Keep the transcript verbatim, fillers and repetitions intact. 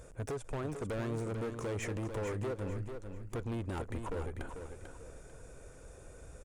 At this point, the bearings of the Bitt Glacier Depot are given, but need not be quoted.